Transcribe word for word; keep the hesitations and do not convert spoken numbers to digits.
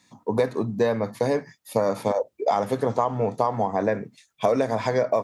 وجات قدّامك فاهم؟ ف ف على فكرة طعمه طعمه عالمي. هاقول لك على حاجة